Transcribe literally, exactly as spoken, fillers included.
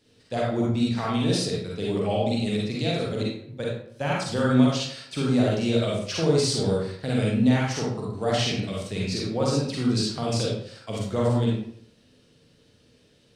that would be communistic, that they would all be in it together. But, it, but that's very much through the idea of choice or kind of a natural progression of things. It wasn't through this concept of government